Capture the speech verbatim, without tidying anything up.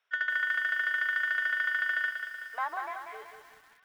まもなく